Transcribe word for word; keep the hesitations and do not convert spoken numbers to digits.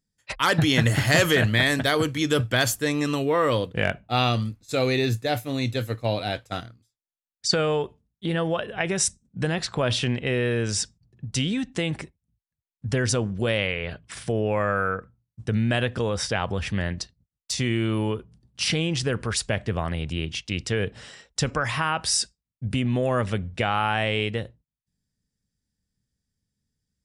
I'd be in heaven, man. That would be the best thing in the world. Yeah. Um. So it is definitely difficult at times. So, you know what? I guess the next question is, do you think there's a way for the medical establishment to change their perspective on A D H D, to to perhaps be more of a guide